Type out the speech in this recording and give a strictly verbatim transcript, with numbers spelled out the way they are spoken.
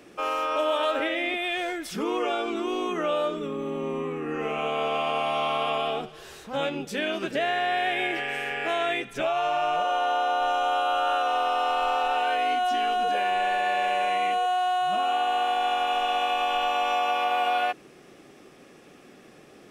All here, tooraloora, loora, until the day I die, till the day I